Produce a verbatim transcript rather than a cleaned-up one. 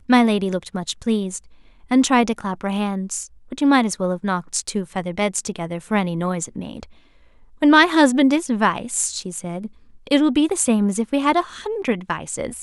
My lady looked much pleased, and tried to clap her hands, but you might as well have knocked two feather beds together for any noise it made. "When my husband is vice," she said, "it will be the same as if we had a hundred vices.